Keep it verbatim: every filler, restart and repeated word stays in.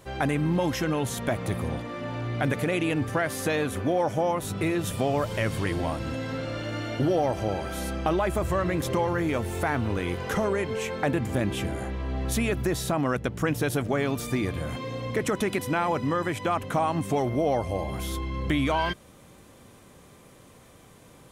an emotional spectacle. And the Canadian press says Warhorse is for everyone. Warhorse, a life-affirming story of family, courage, and adventure. See it this summer at the Princess of Wales Theatre. Get your tickets now at Mirvish dot com for Warhorse. Beyond...